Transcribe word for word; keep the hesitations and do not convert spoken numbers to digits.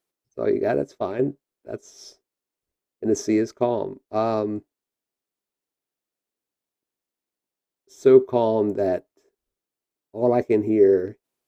That's all you got. That's fine. That's and the sea is calm. Um, so calm that all I can hear